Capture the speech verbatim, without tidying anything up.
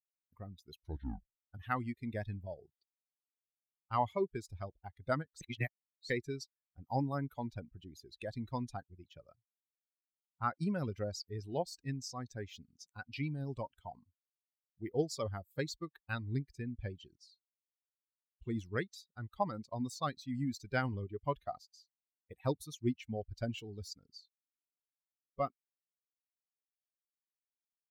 to this project and how you can get involved. Our hope is to help academics, educators, and online content producers get in contact with each other. Our email address is lostincitations at gmail dot com. We also have Facebook and LinkedIn pages. Please rate and comment on the sites you use to download your podcasts. It helps us reach more potential listeners. But